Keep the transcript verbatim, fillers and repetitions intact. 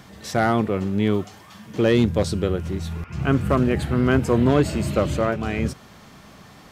sound or new playing possibilities. I'm from the experimental noisy stuff, so my